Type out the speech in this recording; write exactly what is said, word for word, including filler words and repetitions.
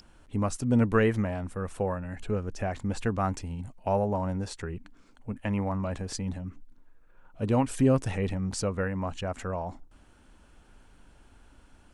He must have been a brave man for a foreigner to have attacked Mister Bonteen all alone in the street, when anyone might have seen him. I don't feel to hate him so very much after all.